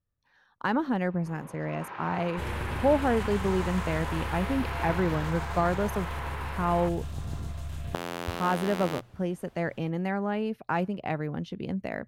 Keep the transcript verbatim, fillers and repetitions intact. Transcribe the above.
I'm a hundred percent serious. I wholeheartedly believe in therapy. I think everyone, regardless of how positive of a place that they're in in their life, I think everyone should be in therapy.